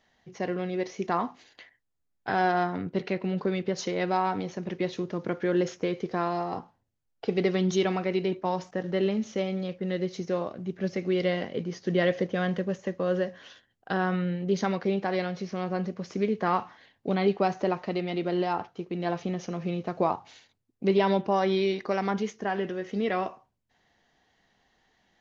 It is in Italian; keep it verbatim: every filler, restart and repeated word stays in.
iniziare l'università, ehm, perché comunque mi piaceva, mi è sempre piaciuto proprio l'estetica che vedevo in giro, magari dei poster, delle insegne, quindi ho deciso di proseguire e di studiare effettivamente queste cose. Ehm, diciamo che in Italia non ci sono tante possibilità, una di queste è l'Accademia di Belle Arti, quindi alla fine sono finita qua. Vediamo poi con la magistrale dove finirò.